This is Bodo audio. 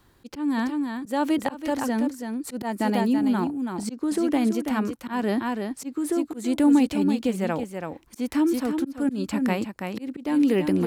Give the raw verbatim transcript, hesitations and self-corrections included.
बिथाङा जावेद अख्तरजों जुदा जानायनि उनाव जिगुजौ दाइनजिथाम आरो जिगुजौ गुजिद' मायथाइनि गेजेराव जिथाम सावथुनफोरनि थाखाय लिरबिदां लिरदोंमोन।